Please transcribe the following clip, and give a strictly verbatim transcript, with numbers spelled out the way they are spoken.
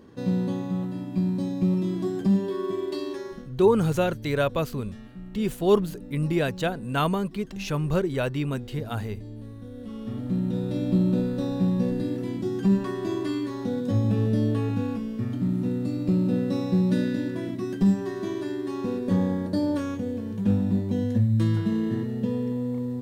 दोन हजार तेरा पासून ती फोर्ब्स इंडियाच्या नामांकित शंभर यादीमध्ये आहे.